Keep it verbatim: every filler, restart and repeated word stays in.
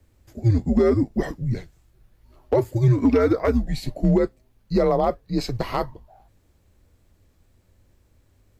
inuu ogaado wax uu yahay qofku inuu ogaado cadowgiisa koowaad iyo labaad iyo saddexaadba